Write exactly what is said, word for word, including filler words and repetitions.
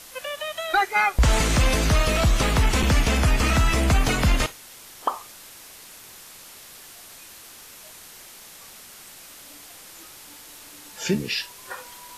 Back up! Finish.